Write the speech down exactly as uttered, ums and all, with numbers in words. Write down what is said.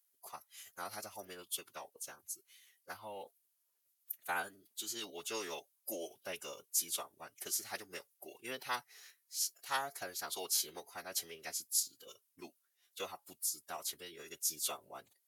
快，然后他在后面就追不到我这样子，然后反正就是我就有过那个急转弯，可是他就没有过，因为他他可能想说我骑那么快，那前面应该是直的路，就他不知道前面有一个急转弯，